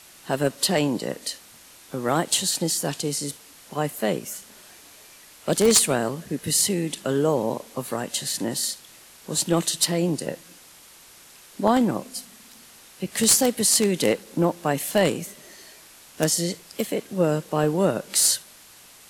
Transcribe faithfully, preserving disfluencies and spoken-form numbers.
have obtained it. A righteousness that is, is by faith. But Israel, who pursued a law of righteousness, was not attained it. Why not? Because they pursued it not by faith, but as if it were by works.